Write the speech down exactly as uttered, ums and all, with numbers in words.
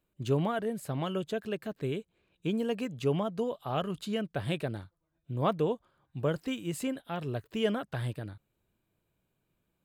ᱡᱚᱢᱟᱜ ᱨᱮᱱ ᱥᱚᱢᱟᱞᱳᱪᱚᱠ ᱞᱮᱠᱟᱛᱮ, ᱤᱧ ᱞᱟᱹᱜᱤᱫ ᱡᱚᱢᱟᱜ ᱫᱚ ᱚᱼᱨᱩᱪᱤᱭᱟᱱ ᱛᱟᱦᱮᱸ ᱠᱟᱱᱟ ᱾ ᱱᱚᱶᱟ ᱫᱚ ᱵᱟᱹᱲᱛᱤ ᱤᱥᱤᱱ ᱟᱨ ᱞᱟᱹᱠᱛᱤᱭᱟᱱᱟᱜ ᱛᱟᱦᱮᱸ ᱠᱟᱱᱟ ᱾